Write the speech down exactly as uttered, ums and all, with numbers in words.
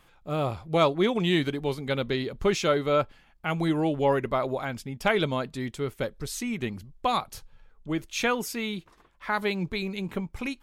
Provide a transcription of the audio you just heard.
Uh, well, we all knew that it wasn't going to be a pushover, and we were all worried about what Anthony Taylor might do to affect proceedings. But with Chelsea having been in complete